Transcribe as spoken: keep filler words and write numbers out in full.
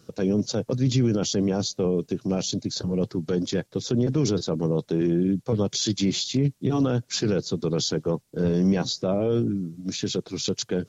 latające odwiedziły nasze miasto. Tych maszyn, tych samolotów będzie, to są nieduże samoloty, ponad trzydzieści i one przylecą do naszego miasta. Myślę, że troszeczkę